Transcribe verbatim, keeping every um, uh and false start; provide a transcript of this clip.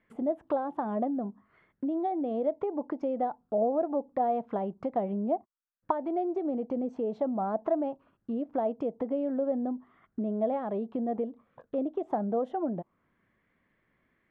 Business class ആണെന്നും നിങ്ങൾ നേരത്തെ ബുക്ക് ചെയ്ത ഓവർ ബുക്ക്ഡായ ഫ്ലൈറ്റ് കഴിഞ്ഞ് പതിനഞ്ച് മിനിറ്റിന് ശേഷം മാത്രമേ ഈ ഫ്ലൈറ്റ് എത്തുകയുള്ളൂവെന്നും നിങ്ങളെ അറിയിക്കുന്നതിൽ എനിക്ക് സന്തോഷമുണ്ട്.